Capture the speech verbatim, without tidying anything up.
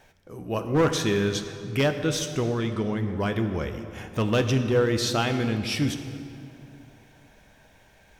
What works is get the story going right away. The legendary Simon and Schuster